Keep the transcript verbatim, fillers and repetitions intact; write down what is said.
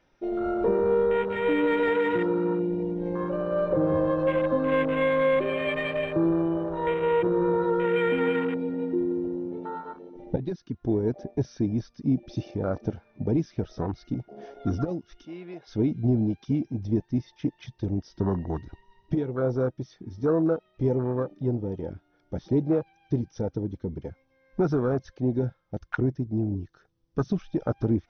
Одесский поэт, эссеист и психиатр Борис Херсонский издал в Киеве свои дневники две тысячи четырнадцатого года. Первая запись сделана первого января, последняя — тридцатого декабря. Называется книга «Открытый дневник». Послушайте отрывки